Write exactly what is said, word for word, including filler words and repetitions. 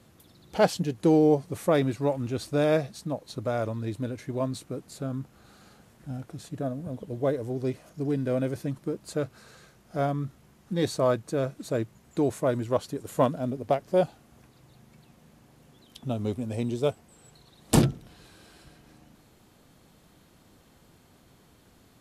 Passenger door, the frame is rotten just there. It's not so bad on these military ones, but um, because uh, you don't have got the weight of all the, the window and everything. But uh, um, near side, uh, say, door frame is rusty at the front and at the back there. No movement in the hinges there.